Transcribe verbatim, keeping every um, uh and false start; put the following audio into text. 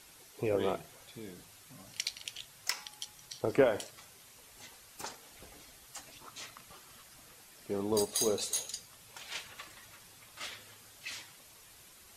Yeah, Three, I'm not. Two. Okay. Give it a little twist.